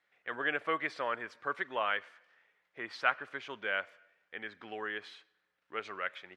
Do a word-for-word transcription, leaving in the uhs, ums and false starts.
And we're going to focus on his perfect life, his sacrificial death, and his glorious resurrection.